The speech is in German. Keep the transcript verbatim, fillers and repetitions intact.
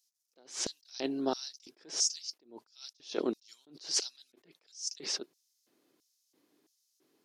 Das sind einmal die Christlich-Demokratische Union zusammen mit der Christlich-Sozialdemokratischen